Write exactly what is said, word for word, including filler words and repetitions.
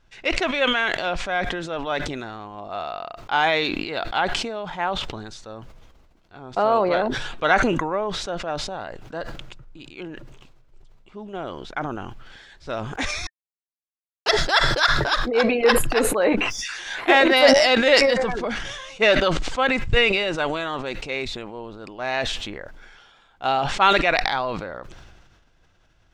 It could be a matter of factors of like you know, uh, I yeah I kill houseplants though. Uh, so, Oh yeah. but but I can grow stuff outside. That you, who knows? I don't know. So Maybe it's just like and it's then and then it's the, like fu- yeah the funny thing is I went on vacation. What was it last year? Uh, finally got an aloe vera.